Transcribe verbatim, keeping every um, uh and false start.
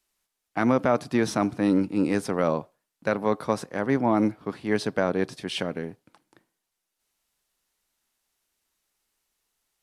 I'm about to do something in Israel that will cause everyone who hears about it to shudder.